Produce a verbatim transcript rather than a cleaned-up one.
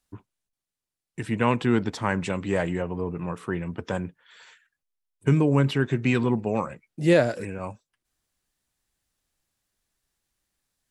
if you don't do the time jump, yeah, you have a little bit more freedom, but then Fimbulwinter could be a little boring. Yeah. You know?